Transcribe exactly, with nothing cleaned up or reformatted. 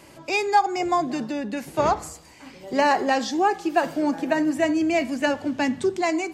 énormément de, de, de force. La, la joie qui va, qui va nous animer, elle vous accompagne toute l'année.